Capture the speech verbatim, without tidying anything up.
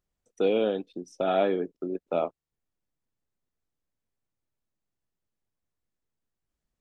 bastante, saio e tudo e tal.